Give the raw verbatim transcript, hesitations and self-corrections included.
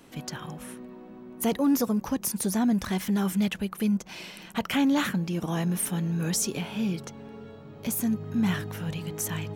Witte auf. Seit unserem kurzen Zusammentreffen auf Nedwick Wind hat kein Lachen die Räume von Mercy erhellt. Es sind merkwürdige Zeiten.